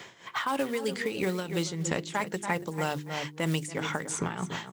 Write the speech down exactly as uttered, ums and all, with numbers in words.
how to really create your love vision to attract the type of love that makes your heart smile.